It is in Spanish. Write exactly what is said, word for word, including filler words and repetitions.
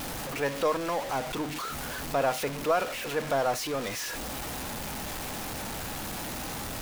retorno a Truk para efectuar reparaciones.